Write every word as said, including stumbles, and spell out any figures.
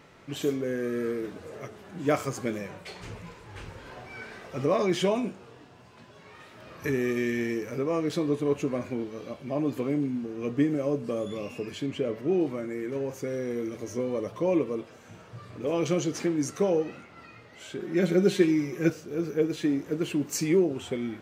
של יחס ביניהם. הדבר הראשון, הדבר הראשון זאת אומרת שוב, אנחנו אמרנו דברים רבים מאוד בחודשים שעברו, ואני לא רוצה לחזור על הכל, אבל הדבר הראשון שצריכים לזכור, שיש איזושהי, איזושהי, איזשהו ציור של